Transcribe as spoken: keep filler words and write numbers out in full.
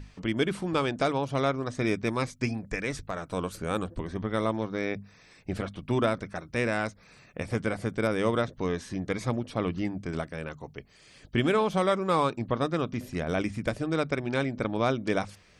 Primero y fundamental, vamos a hablar de una serie de temas de interés para todos los ciudadanos, porque siempre que hablamos de infraestructuras, de carreteras, etcétera, etcétera, de obras, pues interesa mucho al oyente de la cadena COPE. Primero vamos a hablar de una importante noticia, la licitación de la terminal intermodal de la